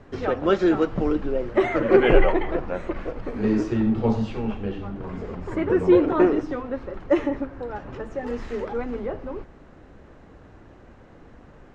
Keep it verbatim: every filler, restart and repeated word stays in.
Moi, je vote pour le duel. Mais c'est une transition, j'imagine. C'est aussi une transition, de fait. On va passer à M. Joanne Elliott, donc.